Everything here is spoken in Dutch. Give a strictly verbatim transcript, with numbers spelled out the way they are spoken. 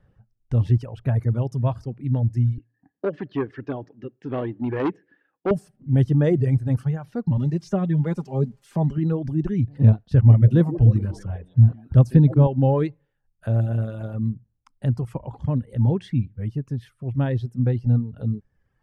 dan zit je als kijker wel te wachten op iemand die of het je vertelt dat, terwijl je het niet weet, of met je meedenkt en denkt van ja, fuck man, in dit stadion werd het ooit van drie nul, drie drie. Ja. Zeg maar, met Liverpool die wedstrijd. Ja. Dat vind ik wel mooi. Um, en toch ook gewoon emotie, weet je. Het is, volgens mij is het een beetje een... een